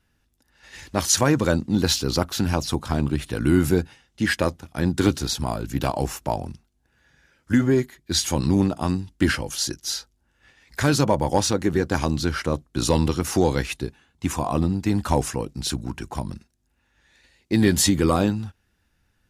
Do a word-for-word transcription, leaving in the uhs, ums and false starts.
Nach zwei Bränden lässt der Sachsenherzog Heinrich der Löwe die Stadt ein drittes Mal wieder aufbauen. Lübeck ist von nun an Bischofssitz. Kaiser Barbarossa gewährt der Hansestadt besondere Vorrechte, die vor allem den Kaufleuten zugutekommen. In den Ziegeleien